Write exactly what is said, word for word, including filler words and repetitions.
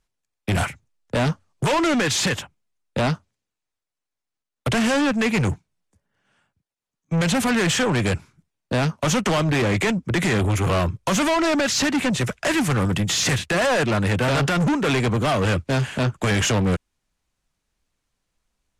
i nat. Ja. Vågnede med et sæt. Ja. Og der havde jeg den ikke endnu. Men så faldt jeg i søvn igen. Ja. Og så drømte jeg igen, men det kan jeg ikke huske om. Og så vågnede jeg med et sæt igen. Hvad er det for noget med din sæt? Der er et eller andet her. Der, ja. der, der er en hund, der ligger begravet her. Ja, ja. Kunne jeg ikke sove med.